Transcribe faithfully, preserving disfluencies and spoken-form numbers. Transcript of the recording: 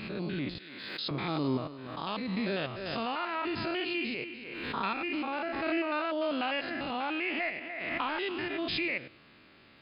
Please, सुभानअल्लाह, आप भी है, सवाल आप ही सुन लीजिए। आप इबादत करने वाला वो लायक आलिम है, आलिम से पूछिए